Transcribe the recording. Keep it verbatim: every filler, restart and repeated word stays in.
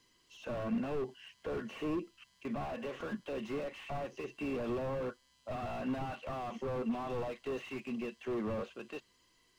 So no third seat. You buy a different uh, G X five fifty, a lower, uh, not off-road model like this, you can get three rows. But this